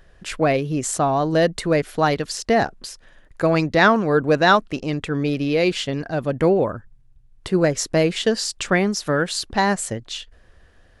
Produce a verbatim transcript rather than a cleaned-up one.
archway he saw led to a flight of steps, going downward without the intermediation of a door, to a spacious transverse passage.